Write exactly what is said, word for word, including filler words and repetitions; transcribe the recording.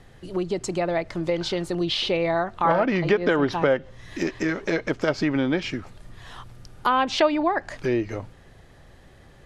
We get together at conventions and we share our. Well, how do you get their respect if, if, if that's even an issue? Um, show your work. There you go.